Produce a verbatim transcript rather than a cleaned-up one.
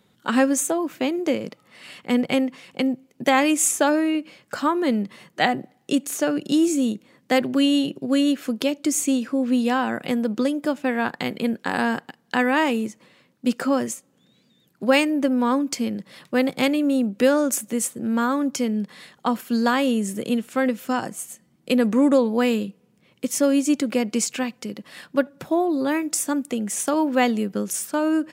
I was so offended. And and and that is so common, that it's so easy that we we forget to see who we are in the blink of our, in our, our eyes, because when the mountain, when enemy builds this mountain of lies in front of us in a brutal way, it's so easy to get distracted. But Paul learned something so valuable, so